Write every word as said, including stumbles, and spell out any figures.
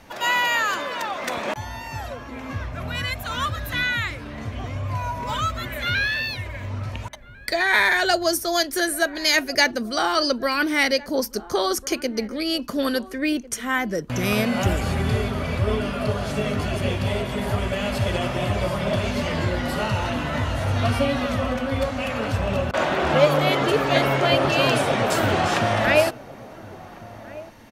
Girl, it was so intense up in there. I forgot the vlog. LeBron had it coast to coast, kick it to green, corner three, tie the damn game. Listen, defense playing games.